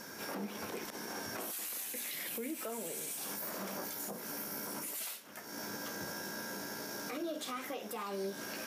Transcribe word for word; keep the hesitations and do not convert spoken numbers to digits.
Where are you going? I'm your chocolate daddy.